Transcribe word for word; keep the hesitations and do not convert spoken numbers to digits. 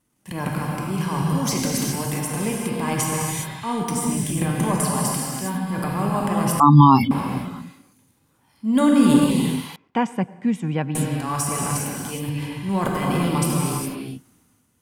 Triarkaatti vihaa kuusitoistavuotiaasta lettipäistä autismin kirjan ruotsalaistyttöä, joka haluaa pelastaa maailmaa. No niin, tässä kysyjä viittaa selvästikin nuorten ilmastoon